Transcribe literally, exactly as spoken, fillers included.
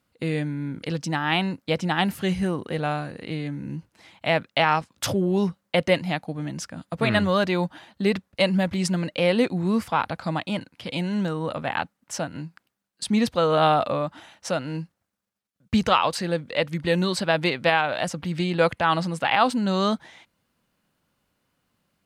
øhm, eller din egen, ja, din egen frihed, eller øhm, er, er truet af den her gruppe mennesker. Og på mm. en eller anden måde er det jo lidt endt med at blive sådan, når man alle udefra, der kommer ind, kan ende med at være sådan smittespredere og sådan bidrage til, at vi bliver nødt til at være ved, være, altså blive ved i lockdown og sådan noget. Så der er jo sådan noget